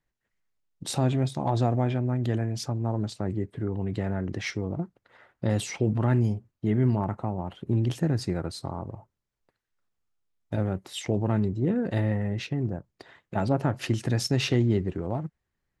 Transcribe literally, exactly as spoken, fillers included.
Sadece mesela Azerbaycan'dan gelen insanlar mesela getiriyor bunu genelde şey olarak. E, Sobrani diye bir marka var. İngiltere sigarası abi. Evet, Sobrani diye e, şeyinde ya zaten filtresine şey yediriyorlar.